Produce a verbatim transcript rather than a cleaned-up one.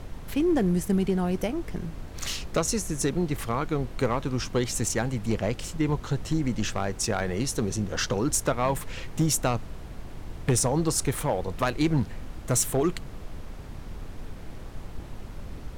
finden, müssen wir die neu denken? Das ist jetzt eben die Frage, und gerade du sprichst es ja an, die direkte Demokratie, wie die Schweiz ja eine ist, und wir sind ja stolz darauf, die ist da besonders gefordert, weil eben das Volk